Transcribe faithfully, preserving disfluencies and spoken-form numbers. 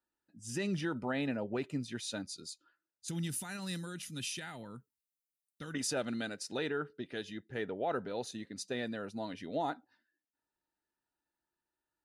zings your brain and awakens your senses. So when you finally emerge from the shower, thirty-seven minutes later, because you pay the water bill so you can stay in there as long as you want,